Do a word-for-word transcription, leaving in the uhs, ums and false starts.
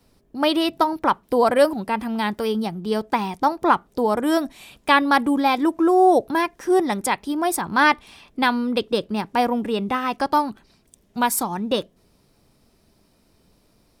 ไม่ได้ต้องปรับตัวเรื่องของการทำงานตัวเองอย่างเดียวแต่ต้องปรับตัวเรื่องการมาดูแลลูกๆมากขึ้นหลังจากที่ไม่สามารถนำเด็กๆเนี่ยไปโรงเรียนได้ก็ต้องมาสอนเด็ก